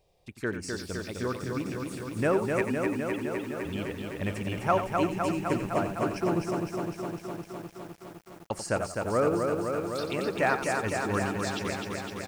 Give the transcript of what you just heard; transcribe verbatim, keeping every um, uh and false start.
security system at your convenience. No, no, no, no, no, no, needed. And if you need help, A D T can provide virtual self-setup rows and adapts as your needs change.